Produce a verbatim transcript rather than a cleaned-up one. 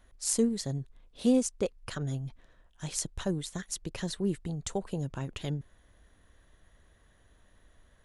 Susan, here's Dick coming. I suppose that's because we've been talking about him.